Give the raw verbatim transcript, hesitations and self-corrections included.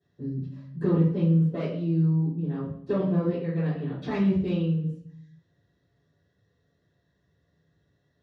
and go to things that you, you know, don't know that you're gonna, you know, try new things.